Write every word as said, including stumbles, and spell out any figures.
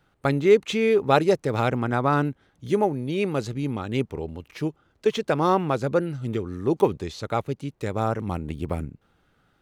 پنجٲبۍ چھِ واریاہ تہوار مناوان یِمَو نیم مذہبی معنے پرٛوومُت چھُ تہٕ چھِ تمام مذہبن ہٕنٛدٮ۪و لوٗکَو دٔسۍ ثقافتی تہوار ماننہٕ یِوان۔